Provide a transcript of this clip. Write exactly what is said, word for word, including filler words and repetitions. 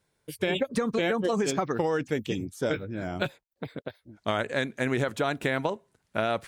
Stan, don't, don't, don't blow his cover. Forward thinking. So, yeah. All right. And, and we have John Campbell, uh,